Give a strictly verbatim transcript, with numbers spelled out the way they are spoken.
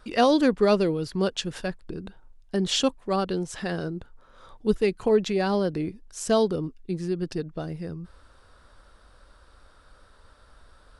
The elder brother was much affected, and shook Rawdon's hand with a cordiality seldom exhibited by him.